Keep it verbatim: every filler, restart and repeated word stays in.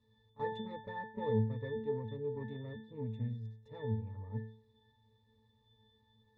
I'm to be a bad boy if I don't do what anybody like you chooses to tell me, am I?